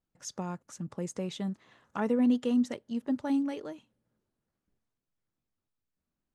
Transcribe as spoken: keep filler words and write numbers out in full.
Xbox and PlayStation. Are there any games that you've been playing lately?